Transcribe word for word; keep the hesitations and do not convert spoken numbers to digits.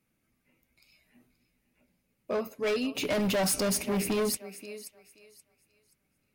Both Rage and Justice refused.